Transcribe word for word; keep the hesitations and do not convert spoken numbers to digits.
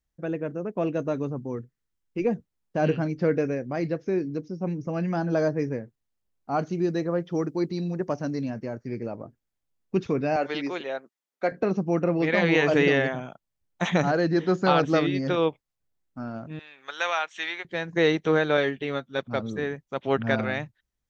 पहले करता था कोलकाता को सपोर्ट। ठीक है, शाहरुख हम्म। खान की छोटे थे भाई, जब से जब से सम, समझ में आने लगा सही से, आरसीबी को देखा भाई, छोड़ कोई टीम मुझे पसंद ही नहीं आती आरसीबी के अलावा, कुछ हो जाए आरसीबी से। बिल्कुल यार, कट्टर सपोर्टर बोलता मेरा हूँ भी वो ऐसा वाली ही हो गई। है। हारे जीतो से मतलब आरसीबी नहीं है। तो हाँ। हम्म, मतलब आरसीबी के फैंस का यही तो है लॉयल्टी, मतलब हाँ कब से सपोर्ट कर रहे हाँ। हैं।